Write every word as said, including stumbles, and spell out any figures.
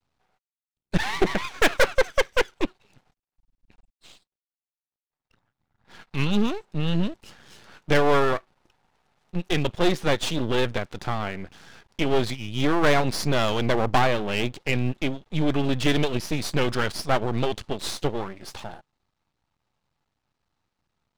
Mm-hmm, mm-hmm. There were, in the place that she lived at the time, it was year-round snow, and they were by a lake, and it, you would legitimately see snowdrifts that were multiple stories tall.